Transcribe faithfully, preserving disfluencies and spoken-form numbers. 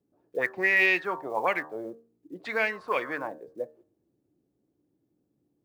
えー、経営状況が悪いという一概にそうは言えないんですね。